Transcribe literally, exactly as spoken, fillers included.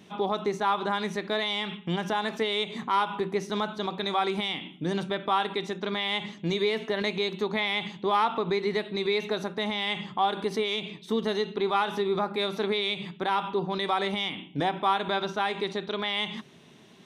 बहुत ही सावधानी से करें, अचानक से आपकी किस्मत चमकने वाली है। बिजनेस व्यापार के क्षेत्र में निवेश करने के इच्छुक हैं तो आप बेझिझक निवेश कर सकते हैं और किसी सुसज्जित परिवार से विवाह के अवसर भी प्राप्त होने वाले हैं। व्यापार व्यवसाय के क्षेत्र में